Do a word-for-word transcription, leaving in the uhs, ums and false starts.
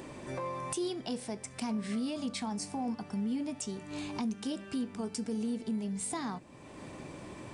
Team effort can really transform a community and get people to believe in themselves.